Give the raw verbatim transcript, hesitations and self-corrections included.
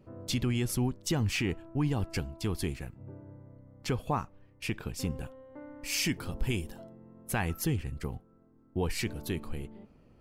基督耶稣降世为要拯救罪人。这话是可信的，是可佩的。在罪人中，我是个罪魁，